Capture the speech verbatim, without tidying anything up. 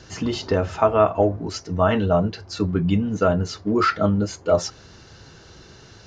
Schließlich der Pfarrer August Weinland zu Beginn seines Ruhestandes das